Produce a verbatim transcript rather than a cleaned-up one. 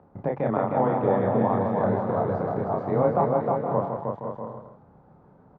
tekemään oikein ja humanisesti ja ystävällisesti asioita, koska